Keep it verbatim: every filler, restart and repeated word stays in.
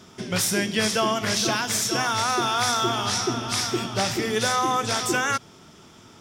مثل گدا نشستم دخیل عادتم